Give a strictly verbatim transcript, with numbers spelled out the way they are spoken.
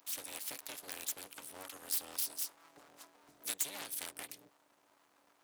for the effective management of water resources. The geofabric